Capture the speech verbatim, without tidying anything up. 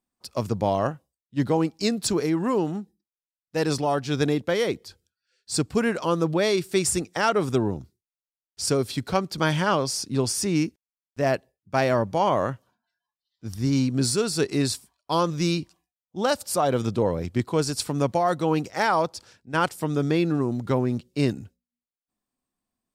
of the bar, you're going into a room that is larger than eight by eight. So put it on the way facing out of the room. So if you come to my house, you'll see that by our bar, the mezuzah is on the left side of the doorway because it's from the bar going out, not from the main room going in.